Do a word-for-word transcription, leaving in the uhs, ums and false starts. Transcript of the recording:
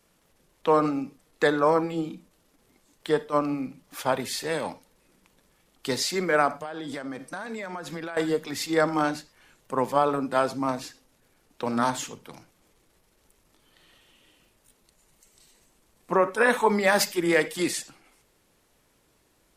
τον τελώνη και τον Φαρισαίο. Και σήμερα πάλι για μετάνοια μας μιλάει η Εκκλησία μας, προβάλλοντάς μας τον άσωτο. Προτρέχω μιας Κυριακής